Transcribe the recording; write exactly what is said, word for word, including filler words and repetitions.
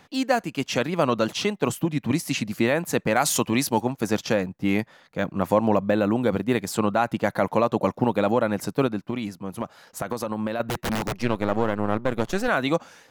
I dati che ci arrivano dal Centro Studi Turistici di Firenze per Assoturismo Confesercenti, che è una formula bella lunga per dire che sono dati che ha calcolato qualcuno che lavora nel settore del turismo, insomma, sta cosa non me l'ha detta mio cugino che lavora in un albergo a Cesenatico,